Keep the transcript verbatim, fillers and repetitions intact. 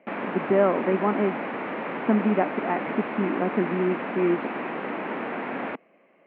the bill. They wanted somebody that could execute, like a really good